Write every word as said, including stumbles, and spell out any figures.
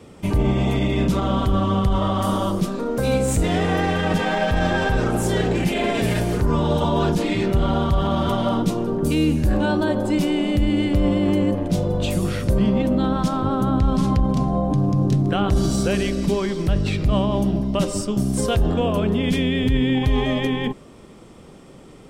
За рекой в ночном пасутся кони.